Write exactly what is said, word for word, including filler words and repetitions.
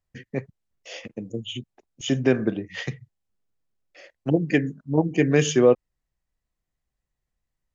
انت مش نسيت ديمبلي. ممكن ممكن ميسي برضه.